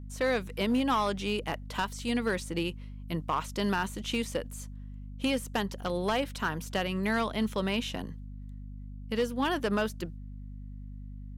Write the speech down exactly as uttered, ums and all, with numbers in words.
Professor of Immunology at Tufts University in Boston, Massachusetts. He has spent a lifetime studying neural inflammation. It is one of the most